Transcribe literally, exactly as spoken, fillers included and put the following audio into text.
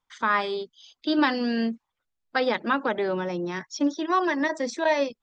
ไฟที่มันประหยัดมากกว่าเดิมอะไรเงี้ยฉันคิดว่ามันน่าจะช่วย